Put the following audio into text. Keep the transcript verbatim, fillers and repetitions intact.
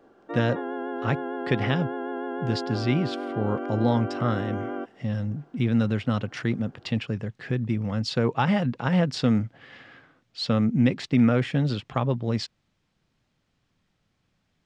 that I could have this disease for a long time. And even though there's not a treatment, potentially there could be one. So I had I had some some mixed emotions. It's probably